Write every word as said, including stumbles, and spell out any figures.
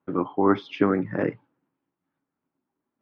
of a horse chewing hay.